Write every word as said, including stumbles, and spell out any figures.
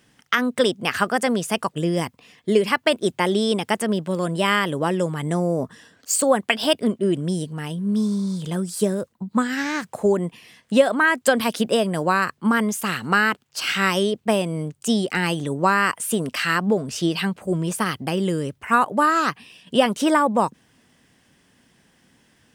อังกฤษเนี่ยเขาก็จะมีไส้กรอกเลือดหรือถ้าเป็นอิตาลีเนี่ยก็จะมีโบโลญญาหรือว่าโรมาโนส่วนประเทศอื่นๆมีอีกไหมมีแล้วเยอะมากคุณเยอะมากจนแพรคิดเองนะว่ามันสามารถใช้เป็น จี ไอ หรือว่าสินค้าบ่งชี้ทางภูมิศาสตร์ได้เลยเพราะว่าอย่างที่เราบอก